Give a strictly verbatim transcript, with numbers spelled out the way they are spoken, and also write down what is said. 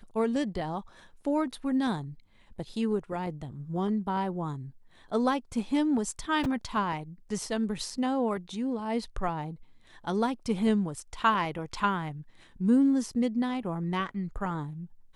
or Liddell, fords were none, but he would ride them one by one. Alike to him was time or tide, December's snow or July's pride. Alike to him was tide or time, moonless midnight or matin prime.